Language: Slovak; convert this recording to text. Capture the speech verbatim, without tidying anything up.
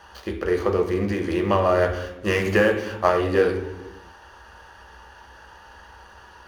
v tých priechodoch v Indii, v Himalaje, niekde a ide